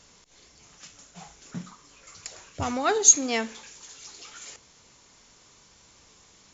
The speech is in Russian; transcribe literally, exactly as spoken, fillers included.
Поможешь мне?